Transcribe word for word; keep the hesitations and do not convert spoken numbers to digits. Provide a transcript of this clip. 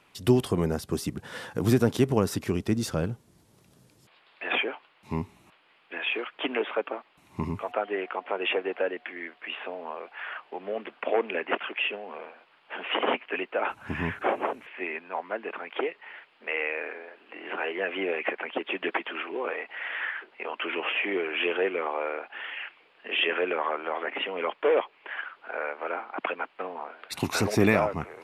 d'autres menaces possibles. Vous êtes inquiet pour la sécurité d'Israël ? Bien sûr. Mmh. Bien sûr. Qui ne le serait pas ? Mmh. Quand, un des, quand un des chefs d'État les plus puissants euh, au monde prône la destruction euh, physique de l'État, mmh. c'est normal d'être inquiet. Mais euh, les Israéliens vivent avec cette inquiétude depuis toujours et, et ont toujours su euh, gérer, leur, euh, gérer leur, leurs actions et leurs peurs. Euh, voilà. Après maintenant... Je trouve que ça s'accélère. Ouais.